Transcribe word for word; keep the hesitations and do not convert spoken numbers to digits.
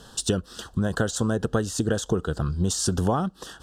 У меня кажется, он на этой позиции играет сколько там? Месяца два.